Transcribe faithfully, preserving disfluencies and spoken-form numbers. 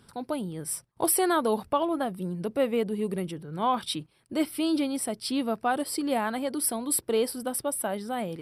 companhias. O senador Paulo Davim, do P V do Rio Grande do Norte, defende a iniciativa para auxiliar na redução dos preços das passagens aéreas.